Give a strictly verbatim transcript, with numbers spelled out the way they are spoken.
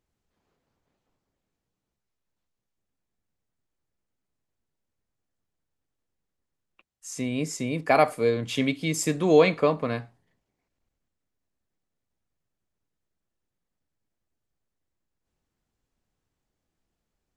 Sim, sim, cara, foi um time que se doou em campo, né?